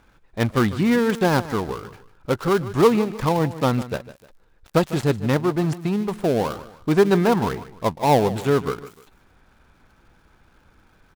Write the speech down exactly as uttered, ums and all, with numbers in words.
and for years afterward occurred brilliant colored sunsets, such as had never been seen before within the memory of all observers.